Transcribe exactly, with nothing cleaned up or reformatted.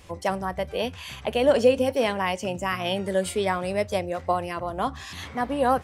ပြောင်းသွားတတ်တယ်အကယ်လို့အရေးသေးပြန်ရောက်လာတဲ့အချိန်ကျရင်ဒီလိုရွှေရောင်လေးပဲပြန်ပြီးတော့ပေါ်နေရပါတော့เนาะနောက်ပြီးတော့